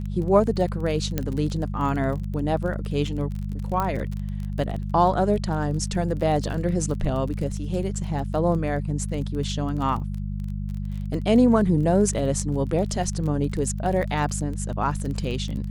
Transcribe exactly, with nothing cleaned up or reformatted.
He wore the decoration of the Legion of Honor whenever occasion required, but at all other times turned the badge under his lapel because he hated to have fellow Americans think he was showing off. And anyone who knows Edison will bear testimony to his utter absence of ostentation.